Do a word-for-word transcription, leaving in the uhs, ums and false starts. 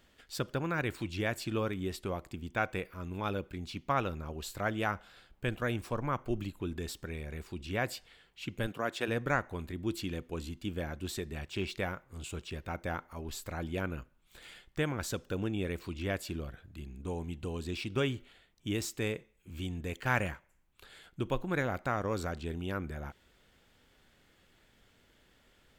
Săptămâna Refugiaților este o activitate anuală principală în Australia pentru a informa publicul despre refugiați și pentru a celebra contribuțiile pozitive aduse de aceștia în societatea australiană. Tema Săptămânii Refugiaților din două mii douăzeci și doi este vindecarea. După cum relata Roza Germian de la